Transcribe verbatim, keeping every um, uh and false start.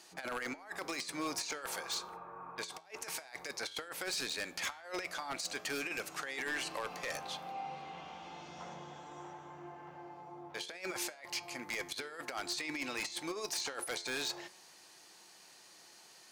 and a remarkably smooth surface, despite the fact that the surface is entirely constituted of craters or pits. The same effect can be observed on seemingly smooth surfaces